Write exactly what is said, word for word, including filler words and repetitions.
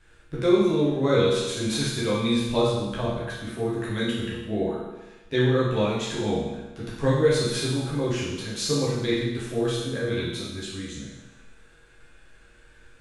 But though the Royalists insisted on these plausible topics before the commencement of war, they were obliged to own that the progress of civil commotions had somewhat abated the force and evidence of this reasoning.